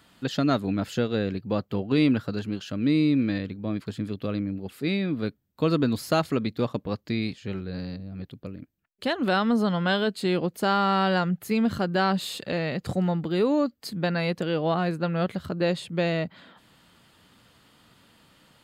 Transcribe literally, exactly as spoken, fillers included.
לשנה, והוא מאפשר לקבוע תורים, לחדש מרשמים, לקבוע מפגשים וירטואליים עם רופאים, וכל זה בנוסף לביטוח הפרטי של המטופלים. כן, ואמזון אומרת שהיא רוצה להמציא מחדש את תחום הבריאות, בין היתר היא רואה הזדמנויות לחדש ב...